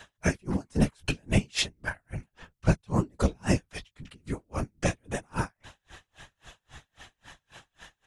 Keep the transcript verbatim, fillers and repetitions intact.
If you want an explanation, Baron, Platon Nikolaevich could give you one better than I.